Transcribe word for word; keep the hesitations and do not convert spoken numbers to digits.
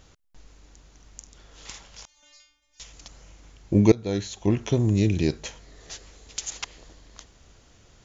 угадай сколько мне лет